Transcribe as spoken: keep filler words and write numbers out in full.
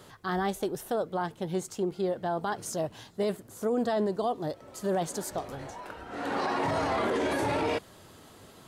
And I think with Philip Black and his team here at Bell Baxter, they've thrown down the gauntlet to the rest of Scotland.